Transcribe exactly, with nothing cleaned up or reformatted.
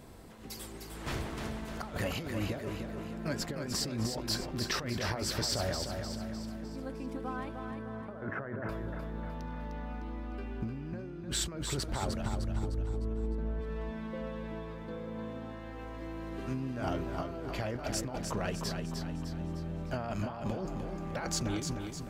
Okay, here we go. Let's go and see what the trader has for sale. You looking to buy? Hello, trader. No smokeless powder. No, okay, that's not great. Uh, marble, that's new.